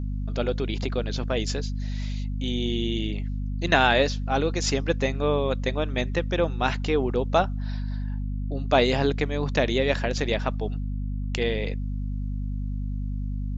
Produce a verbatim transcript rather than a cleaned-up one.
cuanto a lo turístico en esos países. Y, y nada, es algo que siempre tengo, tengo en mente, pero más que Europa, un país al que me gustaría viajar sería Japón, que